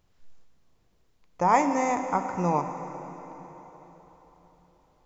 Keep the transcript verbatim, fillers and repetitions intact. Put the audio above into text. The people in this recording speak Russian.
тайное окно